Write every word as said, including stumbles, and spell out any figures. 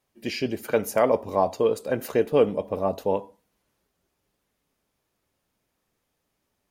Der elliptische Differentialoperator ist ein Fredholm-Operator.